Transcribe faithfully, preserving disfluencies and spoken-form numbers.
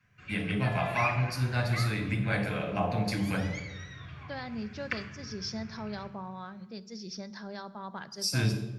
也没办法发工资，那就是另外一个劳动纠纷。对啊，你就得自己先掏腰包啊，你得自己先掏腰包把这个。是